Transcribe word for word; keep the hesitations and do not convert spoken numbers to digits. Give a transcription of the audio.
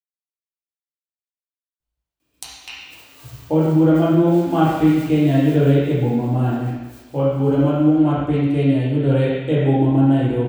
Od bura maduong' mar piny Kenya yudore e boma mane? Od bura maduong' mar piny Kenya yudore e boma ma Nairobi.